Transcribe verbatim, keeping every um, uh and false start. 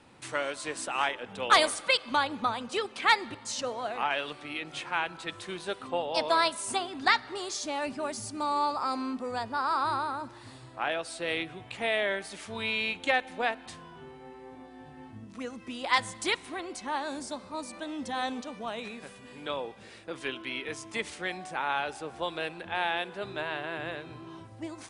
Persis I adore. I'll speak my mind, you can be sure. I'll be enchanted to the core. If I say, let me share your small umbrella, I'll say, who cares if we get wet? We'll be as different as a husband and a wife. No, we'll be as different as a woman and a man. We'll